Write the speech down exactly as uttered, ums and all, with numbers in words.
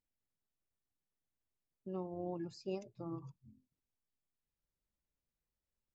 No, lo siento.